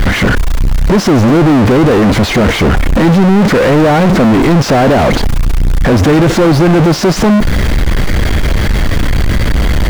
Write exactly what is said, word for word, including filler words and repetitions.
infrastructure. This is living data infrastructure, engineered for A I from the inside out. As data flows into the system,